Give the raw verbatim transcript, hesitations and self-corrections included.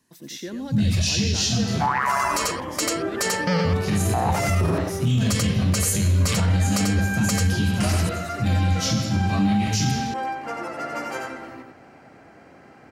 auf dem Schirm hat, also alle Landwirte.